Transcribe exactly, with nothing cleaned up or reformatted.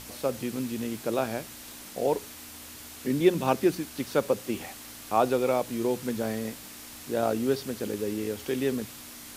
साथ जीवन जीने की कला है और इंडियन भारतीय चिकित्सा पद्धति है। आज अगर आप यूरोप में जाएं या यूएस में चले जाइए, ऑस्ट्रेलिया में